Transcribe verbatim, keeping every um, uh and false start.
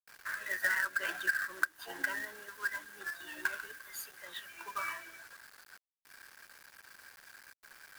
azahabwa igifungo kingana nibura n'igihe yari asigaje kubaho.